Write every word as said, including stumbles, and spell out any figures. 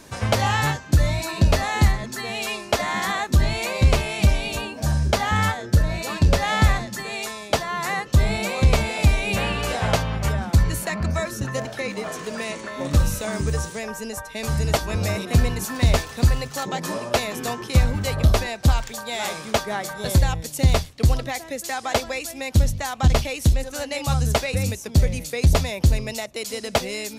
With his rims and his Timbs and his women, him and his man. Come in the club like hooligans, don't care who they your fan, Poppy Yang. You got yeah. Let's stop pretend. The one that pack pissed out by the waist, man, crissed out by the casement. Still the name of this basement. The pretty face man claiming that they did a bid.